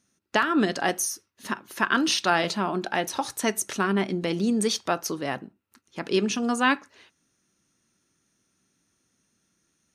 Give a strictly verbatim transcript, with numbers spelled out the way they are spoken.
damit als Ver- Veranstalter und als Hochzeitsplaner in Berlin sichtbar zu werden. Ich habe eben schon gesagt,